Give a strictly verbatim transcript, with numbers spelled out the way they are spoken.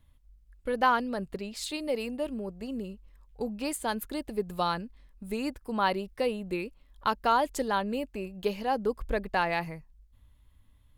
ਪ੍ਰਧਾਨ ਮੰਤਰੀ, ਸ਼੍ਰੀ ਨਰਿੰਦਰ ਮੋਦੀ ਨੇ ਉੱਘੇ ਸੰਸਕ੍ਰਿਤ ਵਿਦਵਾਨ ਵੇਦ ਕੁਮਾਰੀ ਘਈ ਦੇ ਅਕਾਲ ਚੱਲਾਣੇ ਤੇ ਗਹਿਰਾ ਦੁੱਖ ਪ੍ਰਗਟਾਇਆ ਹੈ।